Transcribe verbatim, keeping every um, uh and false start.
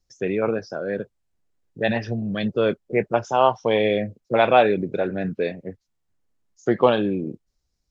exterior de saber ya en ese momento de qué pasaba fue, fue la radio, literalmente. Eh, Fui con el,